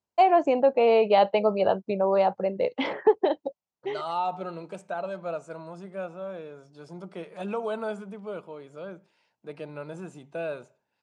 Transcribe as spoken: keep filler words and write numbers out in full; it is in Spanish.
pero siento que ya tengo mi edad y no voy a aprender. No, pero nunca es tarde para hacer música, ¿sabes? Yo siento que es lo bueno de este tipo de hobbies, ¿sabes? De que no necesitas